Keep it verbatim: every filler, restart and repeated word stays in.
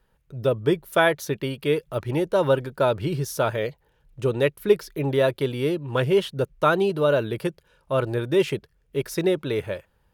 The big fat city के अभिनेता वर्ग का भी हिस्सा हैं, जो नेटफ़्लिक्स इंडिया के लिए महेश दत्तानी द्वारा लिखित और निर्देशित एक सिने प्ले है।